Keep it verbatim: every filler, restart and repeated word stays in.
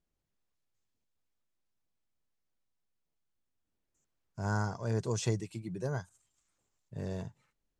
Ha, evet, o şeydeki gibi değil mi? Ee,